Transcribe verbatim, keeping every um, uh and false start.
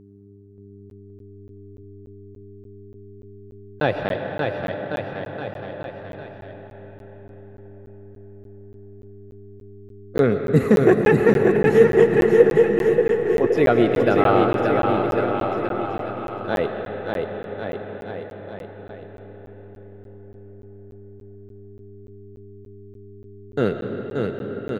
はいはいはいはいはいはいはいはいはいうん。こっちが見えてきたな。はいはいはいはいはいはい。うんうんうん。